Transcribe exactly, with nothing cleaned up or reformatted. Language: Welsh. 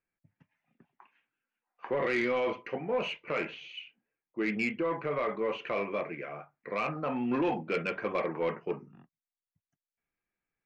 Chwaraeodd Thomas Price, gweinidog cyfagos Calfaria, ran amlwg yn y cyfarfod hwn.